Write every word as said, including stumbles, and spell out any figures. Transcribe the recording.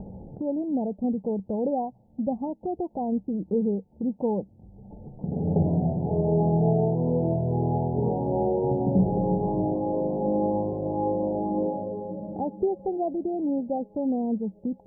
Australian marathon record ਤੋੜਿਆ। ਦਹਾਕਿਆਂ ਤੋਂ ਕਾਇਮ ਸੀ ਇਹ record. S P S Punjabi ਦੇ ਨਿਊਜ਼ ਡੈਸਕ ਤੋਂ ਮੈਂ ਜਸਪੀਤ